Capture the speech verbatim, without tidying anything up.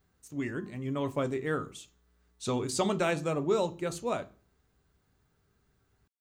It's weird, and you notify the heirs. So if someone dies without a will, guess what?